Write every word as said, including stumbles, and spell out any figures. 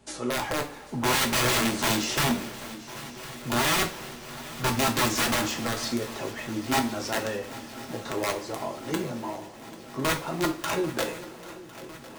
صلاح globalization ما بدید زبان شناسی توحیدی نظر متواضعانه ما. قلوب همون قلبه.